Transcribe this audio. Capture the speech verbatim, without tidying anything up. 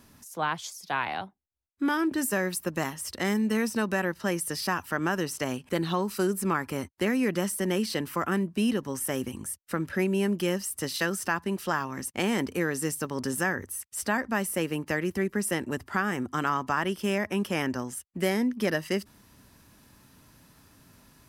slash style. Mom deserves the best, and there's no better place to shop for Mother's Day than Whole Foods Market. They're your destination for unbeatable savings, from premium gifts to show-stopping flowers and irresistible desserts. Start by saving thirty-three percent with Prime on all body care and candles. Then get a fifty